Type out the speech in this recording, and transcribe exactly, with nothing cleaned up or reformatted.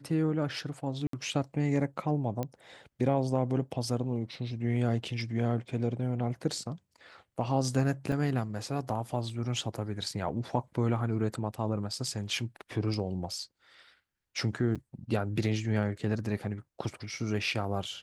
kaliteyi öyle aşırı fazla yükseltmeye gerek kalmadan biraz daha böyle pazarını üçüncü dünya, ikinci dünya ülkelerine yöneltirsen daha az denetlemeyle mesela daha fazla ürün satabilirsin. Ya ufak böyle hani üretim hataları mesela senin için pürüz olmaz. Çünkü yani birinci dünya ülkeleri direkt hani bir kusursuz eşyalar